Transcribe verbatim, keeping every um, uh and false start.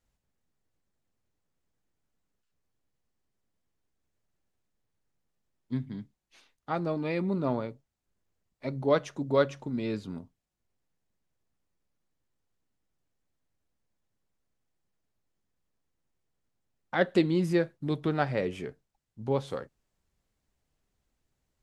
Uhum. Ah, não, não é emo, não. É, é gótico, gótico mesmo. Artemisia Noturna Regia. Boa sorte.